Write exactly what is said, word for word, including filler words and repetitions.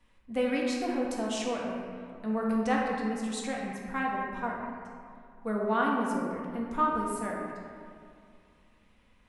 They reached the hotel shortly and were conducted to Mister Stretton's private apartment, where wine was ordered and promptly served.